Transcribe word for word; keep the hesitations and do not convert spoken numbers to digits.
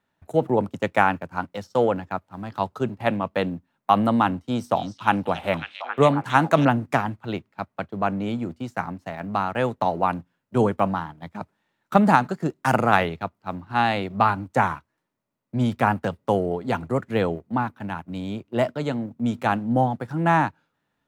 ควบรวมกิจการกับทาง Esso นะครับทำให้เขาขึ้นแท่นมาเป็นปั๊มน้ำมันที่ สองพัน กว่าแห่งรวมทั้งกำลังการผลิตครับปัจจุบันนี้อยู่ที่ สามแสน บาร์เรลต่อวันโดยประมาณนะครับคำถามก็คืออะไรครับทำให้บางจากมีการเติบโตอย่างรวดเร็วมากขนาดนี้และก็ยังมีการมองไปข้างหน้า